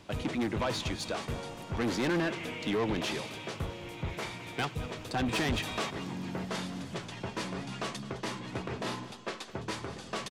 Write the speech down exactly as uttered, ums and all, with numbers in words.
by keeping your device juiced up. It brings the internet to your windshield. Now, time to change.